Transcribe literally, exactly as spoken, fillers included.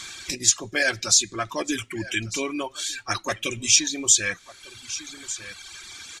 e di scoperta si placò del tutto intorno al quattordicesimo secolo.